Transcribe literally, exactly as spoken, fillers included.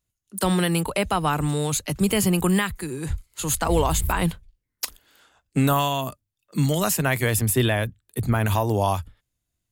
tommonen niinku epävarmuus, että miten se niinku näkyy susta ulospäin? No, mulla se näkyy esimerkiksi silleen, että mä en halua